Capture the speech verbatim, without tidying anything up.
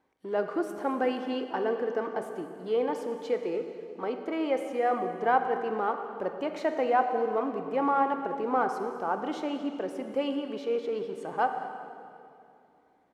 लघुस्तम्भैः अलङ्कृतम् अस्ति, येन सूच्यते मैत्रेयस्य मुद्राप्रतिमा प्रत्यक्षतया पूर्वं विद्यमानप्रतिमासु तादृशैः प्रसिद्धैः विशेषैः सह